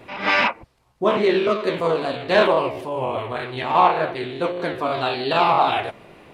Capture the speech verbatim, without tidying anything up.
What are you looking for the devil for when you ought to be looking for the Lord?